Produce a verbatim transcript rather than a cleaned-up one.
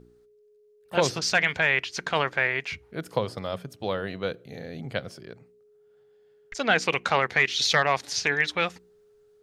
That's close. The second page. It's a color page. It's close enough. It's blurry, but yeah, you can kind of see it. It's a nice little color page to start off the series with.